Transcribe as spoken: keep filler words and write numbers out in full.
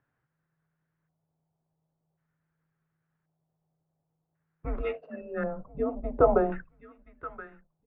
E, e eu vi também.